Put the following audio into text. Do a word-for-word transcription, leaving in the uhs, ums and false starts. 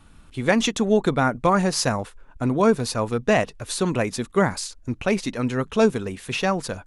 He ventured to walk about by herself and wove herself a bed of some blades of grass and placed it under a clover leaf for shelter.